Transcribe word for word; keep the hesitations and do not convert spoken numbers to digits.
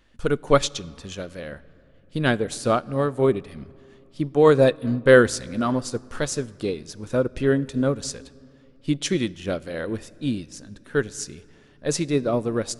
put a question to Javert. He neither sought nor avoided him. He bore that embarrassing and almost oppressive gaze without appearing to notice it. He treated Javert with ease and courtesy, as he did all the rest